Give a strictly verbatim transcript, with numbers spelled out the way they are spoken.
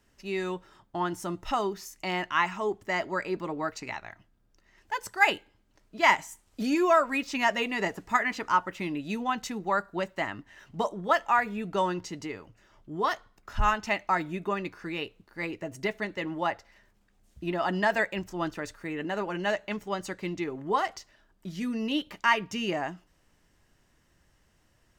you on some posts, and I hope that we're able to work together. That's great. Yes, you are reaching out. They know that it's a partnership opportunity. You want to work with them, but what are you going to do? What content are you going to create? Great. That's different than what, you know, another influencer has created, another what another influencer can do. What unique idea